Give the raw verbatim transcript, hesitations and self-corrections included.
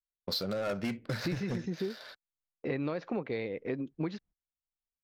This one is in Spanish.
O sea, nada deep. Sí, sí, sí, sí, sí. Eh, no es como que en muchas